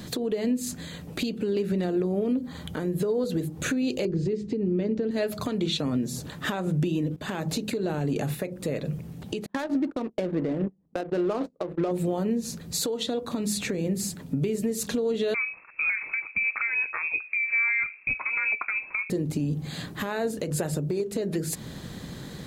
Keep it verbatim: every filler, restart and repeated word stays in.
students, people living alone, and those with pre-existing mental health conditions have been particularly affected. It has become evident that the loss of loved ones, social constraints, business closures, has exacerbated this.